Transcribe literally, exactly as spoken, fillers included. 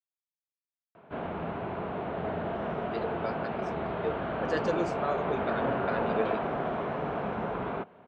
मुझे तो बात करनी सुनती हो। अच्छा चलो सुनाओ कोई कहानी कहानी कर